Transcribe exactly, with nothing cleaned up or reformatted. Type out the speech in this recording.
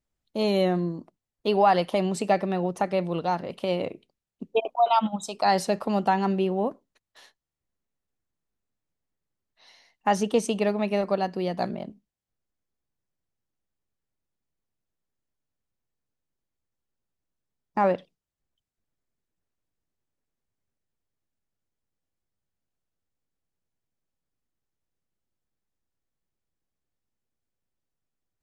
Em, Igual, es que hay música que me gusta que es vulgar. Es que qué buena música, eso es como tan ambiguo. Así que sí, creo que me quedo con la tuya también. A ver.